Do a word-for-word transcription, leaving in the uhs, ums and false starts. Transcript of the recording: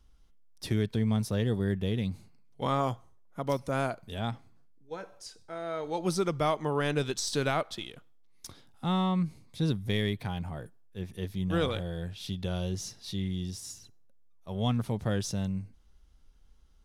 two or three months later, we were dating. Wow. How about that? Yeah. What uh, what was it about Miranda that stood out to you? Um, she has a very kind heart. If if you know really? her, she does. She's a wonderful person.